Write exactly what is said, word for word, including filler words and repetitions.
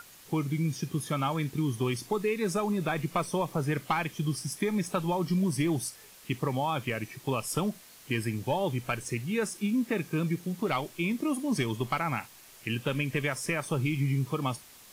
Por via institucional entre os dois poderes, a unidade passou a fazer parte do Sistema Estadual de Museus, que promove a articulação, desenvolve parcerias e intercâmbio cultural entre os museus do Paraná. Ele também teve acesso à rede de informações